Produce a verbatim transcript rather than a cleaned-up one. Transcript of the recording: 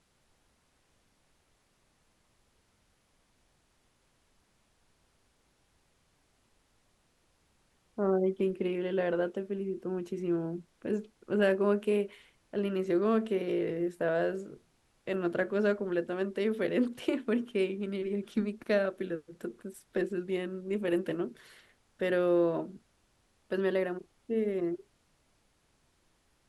Ay, qué increíble, la verdad te felicito muchísimo. Pues, o sea, como que al inicio como que estabas en otra cosa completamente diferente, porque ingeniería química, piloto, pues, pues es bien diferente, ¿no? Pero, pues me alegra mucho que,